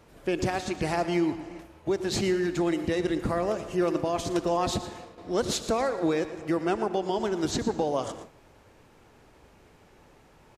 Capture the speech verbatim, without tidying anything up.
Fantastic to have you with us here. You're joining David and Carla here on the Boston The Gloss. Let's start with your memorable moment in the Super Bowl.